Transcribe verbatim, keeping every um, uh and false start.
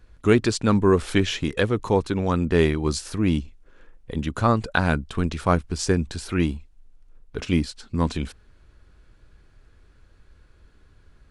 Greatest number of fish he ever caught in one day was three, and you can't add twenty-five percent to three. At least, not in